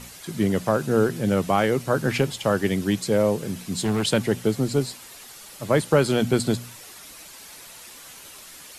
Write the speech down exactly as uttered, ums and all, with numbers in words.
to being a partner in a buyout partnerships targeting retail and consumer-centric businesses. A vice president business